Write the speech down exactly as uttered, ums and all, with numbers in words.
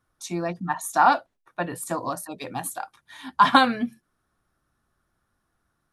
too like messed up, but it's still also a bit messed up. Um